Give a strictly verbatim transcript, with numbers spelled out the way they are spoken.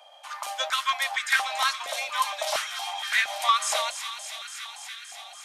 The government be telling lies, but they know the truth. And one sauce.